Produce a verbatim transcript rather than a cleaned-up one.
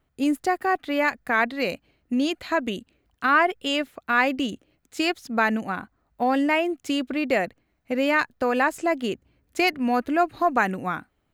Instakart ᱨᱮᱭᱟᱜ card ᱨᱮ ᱱᱤᱛ ᱦᱟᱹᱵᱤᱡ ᱟᱨ ᱮᱯᱷ ᱟᱭ ᱰᱤ ᱪᱮᱯᱥ ᱵᱟᱹᱱᱩᱜᱼᱟ, ᱚᱱᱞᱟᱭᱤᱱ ᱪᱤᱯ ᱨᱤᱰᱟᱨ ᱨᱮᱭᱟᱜ ᱛᱚᱞᱟᱥ ᱞᱟᱹᱜᱤᱫ ᱪᱮᱫ ᱢᱚᱛᱞᱚᱵ ᱦᱚᱸ ᱵᱟᱹᱱᱩᱜᱼᱟ ᱾